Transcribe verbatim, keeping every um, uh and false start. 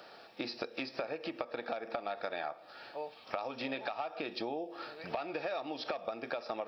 इस इस तरह की पत्रकारिता ना करें आप। राहुल जी ने कहा कि जो बंद है हम उसका बंद का समर्थन